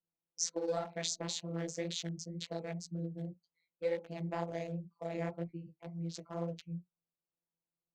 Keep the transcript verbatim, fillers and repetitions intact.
School offers specializations in children's movement, European ballet, choreography, and musicology.